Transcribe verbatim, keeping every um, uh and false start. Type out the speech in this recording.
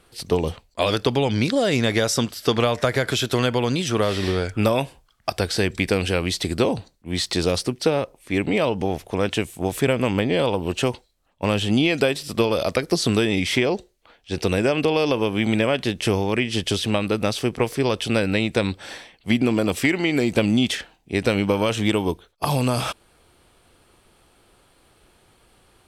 dole. Ale to bolo milé, inak ja som to bral tak, ako že to nebolo nič urážlivé. No, a tak sa jej pýtam, že a vy ste kto? Vy ste zástupca firmy, alebo v konače vo firemnom mene, alebo čo? Ona, že nie, dajte to dole. A takto som do nej išiel, že to nedám dole, lebo vy mi nemáte čo hovoriť, že čo si mám dať na svoj profil a čo ne, není tam vidno meno firmy, není tam nič. Je tam iba váš výrobok. A ona...